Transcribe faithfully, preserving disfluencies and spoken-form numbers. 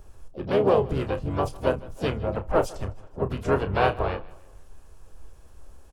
It may well be that he must vent the thing that oppressed him, or be driven mad by it.